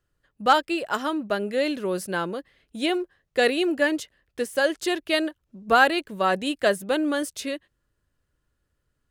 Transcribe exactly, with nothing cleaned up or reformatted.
باقٕے اَہَم بنگٲلۍ روزنامہٕ یِم کریم گنج تہٕ سلچر کٮ۪ن بارک وادی قصبن منٛز چھِ۔